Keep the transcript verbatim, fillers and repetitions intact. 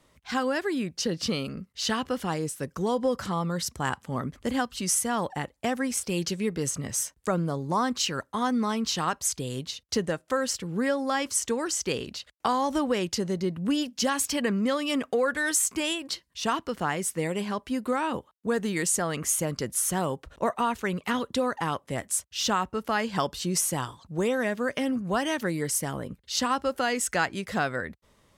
However you cha-ching, Shopify is the global commerce platform that helps you sell at every stage of your business. From the launch your online shop stage to the first real-life store stage, all the way to the did we just hit a million orders stage. Shopify's there to help you grow. Whether you're selling scented soap or offering outdoor outfits, Shopify helps you sell. Wherever and whatever you're selling, Shopify's got you covered.